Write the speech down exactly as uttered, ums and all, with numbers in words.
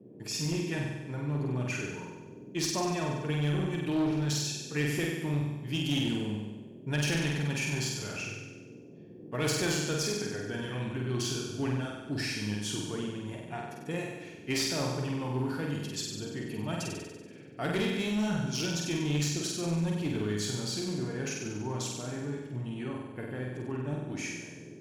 к семейке намного младше его. Исполнял при Нероне должность префектум вигилиум, начальника ночной стражи. По рассказу Тацита, когда Нерон влюбился в вольноотпущенницу по имени Акте и стал понемногу выходить из-под опеки матери, Агриппина с женским неистовством накидывается на сына, говоря, что его оспаривает у нее какая-то вольноотпущенная.